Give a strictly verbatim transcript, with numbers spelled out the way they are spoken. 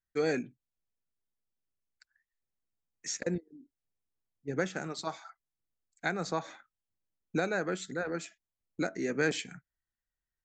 سؤال. اسألني. يا باشا انا صح. انا صح. لا لا يا باشا، لا يا باشا. لا يا باشا.